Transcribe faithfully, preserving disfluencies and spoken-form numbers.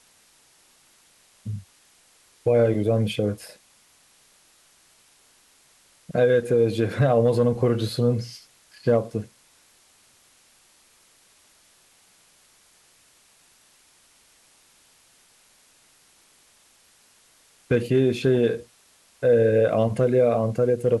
Bayağı güzelmiş, evet. Evet, evet. Jeff- Amazon'un kurucusunun şey yaptı. Peki şey e, Antalya Antalya tarafı